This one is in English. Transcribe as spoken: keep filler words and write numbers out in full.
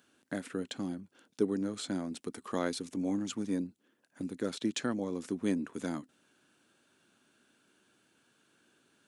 After a time there were no sounds but the cries of the mourners within and the gusty turmoil of the wind without.